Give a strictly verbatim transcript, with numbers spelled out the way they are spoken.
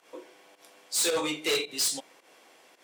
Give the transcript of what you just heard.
So we take this